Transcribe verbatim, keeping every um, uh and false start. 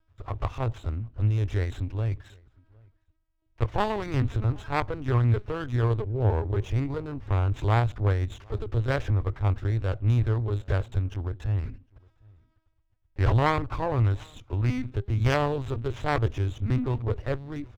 of the Hudson and the adjacent lakes. The following incidents happened during the third year of the war, which England and France last waged for the possession of a country that neither was destined to retain. The alarmed colonists believed that the yells of the savages mingled with every